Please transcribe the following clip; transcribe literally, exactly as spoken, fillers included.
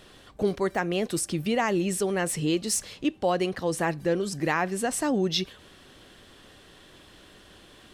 Comportamentos que viralizam nas redes e podem causar danos graves à saúde.